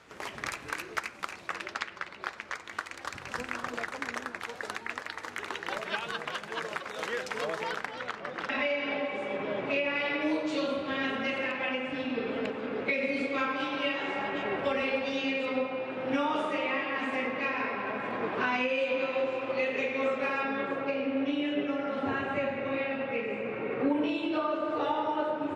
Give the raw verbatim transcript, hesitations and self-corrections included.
Que hay muchos más desaparecidos, que sus familias por el miedo no se han acercado. A ellos les recordamos que unirnos nos hace fuertes, unidos somos